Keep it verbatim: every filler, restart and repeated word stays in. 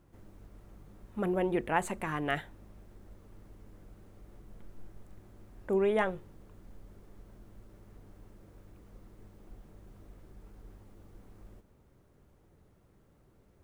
มันวันหยุดราชการนะรู้หรือยัง